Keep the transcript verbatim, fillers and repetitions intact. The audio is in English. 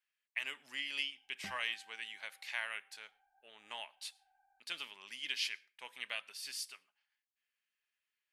And it really betrays whether you have character or not. In terms of leadership, talking about the system.